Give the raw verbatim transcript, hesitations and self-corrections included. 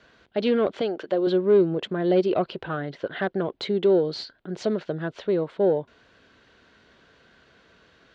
I do not think that there was a room which my lady occupied that had not two doors, and some of them had three or four.